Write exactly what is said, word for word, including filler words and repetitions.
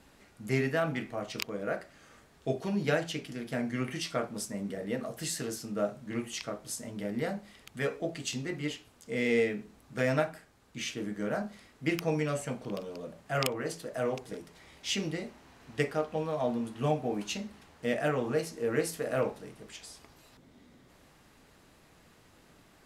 deriden bir parça koyarak okun yay çekilirken gürültü çıkartmasını engelleyen, atış sırasında gürültü çıkartmasını engelleyen ve ok içinde bir e, dayanak işlevi gören bir kombinasyon kullanıyorlar. Arrow rest ve arrow plate. Şimdi Decathlon'dan aldığımız longbow için e, arrow rest, rest ve arrow plate yapacağız.